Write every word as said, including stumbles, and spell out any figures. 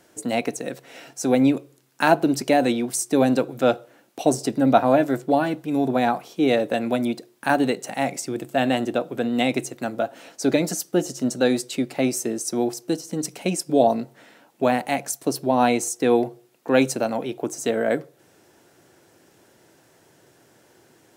is negative. So when you add them together, you still end up with a positive number. However, if y had been all the way out here, then when you'd added it to x, you would have then ended up with a negative number. So we're going to split it into those two cases. So we'll split it into case one, where x plus y is still greater than or equal to zero.